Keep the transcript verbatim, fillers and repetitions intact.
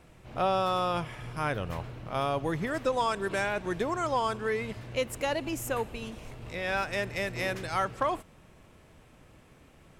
Uh, I don't know. Uh, we're here at the laundromat. We're doing our laundry. It's got to be soapy. Yeah, and, and, and our profile